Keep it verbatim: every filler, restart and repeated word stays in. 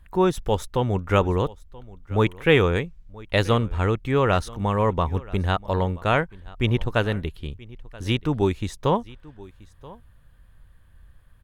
আটাইতকৈ স্পষ্ট মুদ্ৰাবোৰত মৈত্ৰেয়ই এজন ভাৰতীয় ৰাজকুমাৰৰ বাহুত পিন্ধা অলংকাৰ পিন্ধি থকা যেন দেখি, যিটো বৈশিষ্ট্য